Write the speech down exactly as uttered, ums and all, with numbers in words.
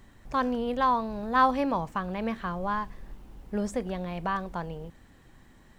ตอนนี้ลองเล่าให้หมอฟังได้ไหมคะว่ารู้สึกยังไงบ้างตอนนี้